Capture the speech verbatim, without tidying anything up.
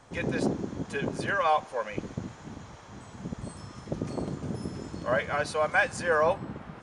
get this to zero out for me. All right, uh, so I'm at zero.